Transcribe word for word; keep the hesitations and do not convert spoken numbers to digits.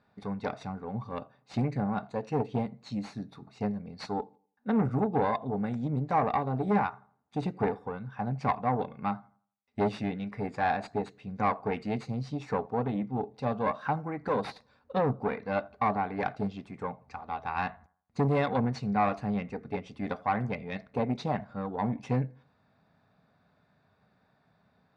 宗教相融合，形成了在这天祭祀祖先的民俗。那么如果我们移民到了澳大利亚，这些鬼魂还能找到我们吗？也许您可以在 S B S 频道鬼节前夕首播的一部叫做 Hungry Ghost 恶鬼的澳大利亚电视剧中找到答案。今天我们请到了参演这部电视剧的华人演员 Gabby Chan 和王宇琛。